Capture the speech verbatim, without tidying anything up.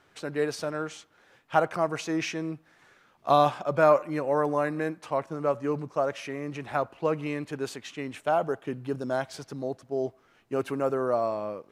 their data centers, had a conversation uh, about you know, our alignment, talked to them about the Open Cloud Exchange and how plugging into this Exchange Fabric could give them access to multiple, you know, to another uh,